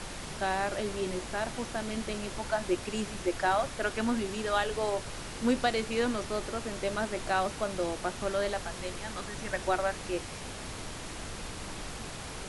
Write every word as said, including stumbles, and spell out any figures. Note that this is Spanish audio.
buscar el bienestar justamente en épocas de crisis, de caos. Creo que hemos vivido algo muy parecido nosotros en temas de caos cuando pasó lo de la pandemia. No sé si recuerdas que